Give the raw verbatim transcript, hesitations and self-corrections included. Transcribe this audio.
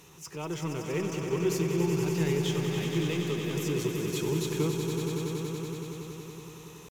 Das ist gerade schon erwähnt, die Bundesregierung hat ja jetzt schon eingelenkt und erste Subventionskürzungen